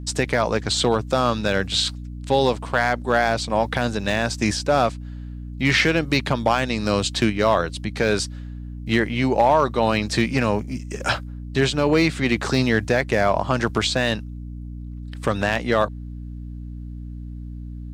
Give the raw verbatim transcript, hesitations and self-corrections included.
stick out like a sore thumb that are just full of crabgrass and all kinds of nasty stuff, you shouldn't be combining those two yards, because you're you are going to, you know, there's no way for you to clean your deck out one hundred percent from that yard